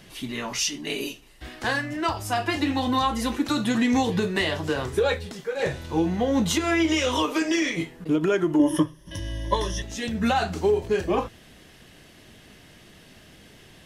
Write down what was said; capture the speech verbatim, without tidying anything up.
Filet enchaîné. Euh, non, ça va pas être de l'humour noir, disons plutôt de l'humour de merde. C'est vrai que tu t'y connais. Oh mon dieu, il est revenu. La blague bouffe. Oh, j'ai une blague. Oh. Quoi ?